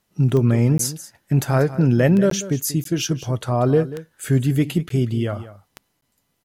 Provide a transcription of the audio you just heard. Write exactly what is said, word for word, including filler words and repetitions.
Domains enthalten länderspezifische Portale für die Wikipedia.